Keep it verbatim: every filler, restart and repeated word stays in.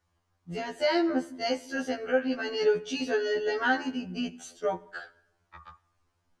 Zio Sam stesso sembrò rimanere ucciso dalle mani di Deathstroke.